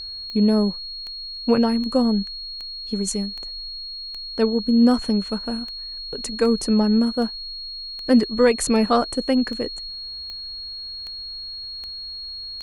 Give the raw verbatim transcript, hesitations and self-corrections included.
"You know, when I am gone," he resumed, "there will be nothing for her but to go to my mother, and it breaks my heart to think of it."